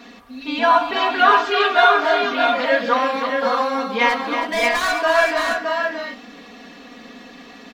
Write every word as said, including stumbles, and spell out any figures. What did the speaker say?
qui ont fait blanchiment le gilet jaune, bien tourner la gueule.